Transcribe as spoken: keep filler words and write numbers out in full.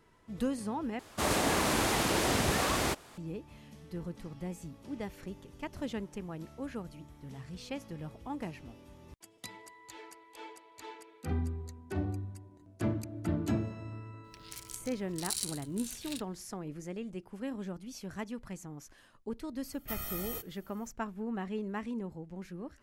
Deux ans même. De retour d'Asie ou d'Afrique, quatre jeunes témoignent aujourd'hui de la richesse de leur engagement. Ces jeunes-là ont la mission dans le sang et vous allez le découvrir aujourd'hui sur Radio Présence. Autour de ce plateau, je commence par vous, Marine Marinoro. Bonjour.